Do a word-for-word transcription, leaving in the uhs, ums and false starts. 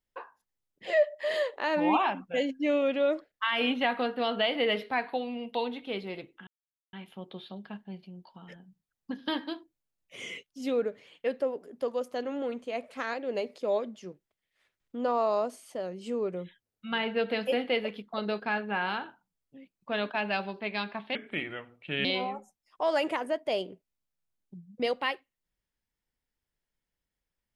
Amiga, Boa. juro. Aí já aconteceu umas dez vezes. É tipo, ah, com um pão de queijo. Ele. Ai, faltou só um cafezinho com água. Juro. Eu tô, tô gostando muito. E é caro, né? Que ódio. Nossa, juro. Mas eu tenho certeza que quando eu casar, quando eu casar, eu vou pegar uma cafeteira, porque Nossa. Ou lá em casa tem. Meu pai